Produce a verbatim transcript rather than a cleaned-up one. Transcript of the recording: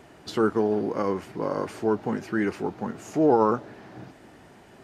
circle of uh, four point three to four point four,